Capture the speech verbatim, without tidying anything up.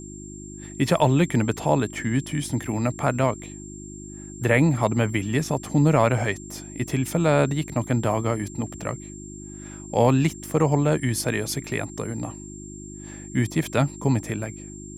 Ikke alle kunne betale tjue tusen kroner per dag. Dreng hadde med vilje satt honoraret høyt, i tilfelle det gikk noen dager uten oppdrag. Og litt for å holde useriøse klienter unna. Utgifter kom i tillegg.